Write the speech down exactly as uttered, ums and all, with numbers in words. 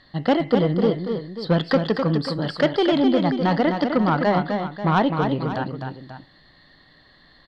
நகரத்திலிருந்து ஸ்வர்க்கத்துக்கும் ஸ்வர்க்கத்திலிருந்து நகரத்துக்குமாக மாறிக்கொண்டிருந்தான்.